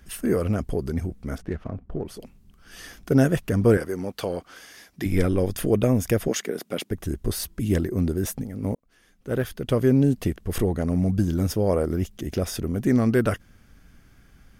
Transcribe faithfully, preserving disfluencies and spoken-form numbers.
Så gör den här podden ihop med Stefan Paulsson. Den här veckan börjar vi med att ta del av två danska forskares perspektiv på spel i undervisningen. Och därefter tar vi en ny titt på frågan om mobilens vara eller icke i klassrummet innan det är dags.